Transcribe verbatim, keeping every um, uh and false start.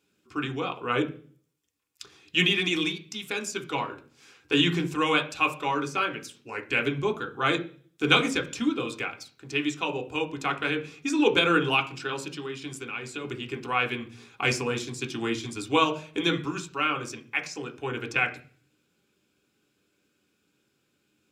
pretty well, right? You need an elite defensive guard that you can throw at tough guard assignments, like Devin Booker, right? The Nuggets have two of those guys. Kentavious Caldwell-Pope, we talked about him. He's a little better in lock and trail situations than I S O, but he can thrive in isolation situations as well. And then Bruce Brown is an excellent point of attack